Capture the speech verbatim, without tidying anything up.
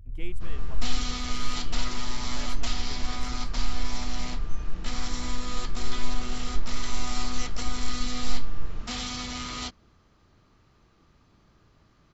engagement and helps people succeed. That's not the message.